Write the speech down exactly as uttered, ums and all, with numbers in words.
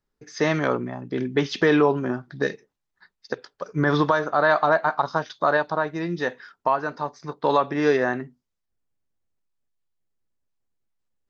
Pek sevmiyorum yani. Belli, hiç belli olmuyor. Bir de işte mevzu bahis araya, araya arkadaşlıkla araya para girince bazen tatsızlık da olabiliyor yani.